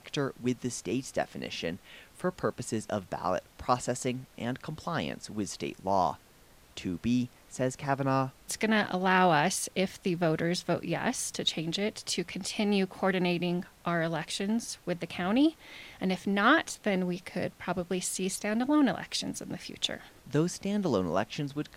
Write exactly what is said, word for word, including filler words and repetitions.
vector with the state's definition for purposes of ballot processing and compliance with state law. two B, says Kavanaugh, it's going to allow us, if the voters vote yes to change it, to continue coordinating our elections with the county. And if not, then we could probably see standalone elections in the future. Those standalone elections would